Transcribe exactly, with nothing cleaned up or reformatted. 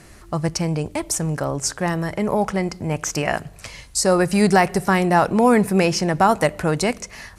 of attending Epsom Girls Grammar in Auckland next year. So if you'd like to find out more information about that project,